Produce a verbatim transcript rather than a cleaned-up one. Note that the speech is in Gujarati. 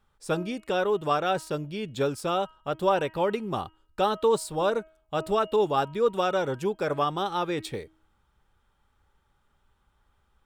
સંગીતકારો દ્વારા સંગીત જલસા અથવા રેકોર્ડિંગમાં કાં તો સ્વર અથવા તો વાદ્યો દ્વારા રજૂ કરવામાં આવે છે.